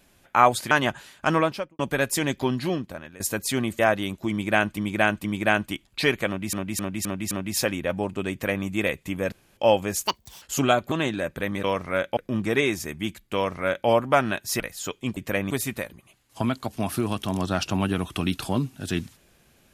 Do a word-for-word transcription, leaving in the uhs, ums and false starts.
Austria e Germania hanno lanciato un'operazione congiunta nelle stazioni ferroviarie in cui migranti, migranti, migranti cercano di, di, di, di, di salire a bordo dei treni diretti verso ovest. Sulla questione il premier ungherese Viktor Orbán si è espresso in quei treni in questi termini. Ha megkapom a főhatalmazást a magyaroktól itthon, ez egy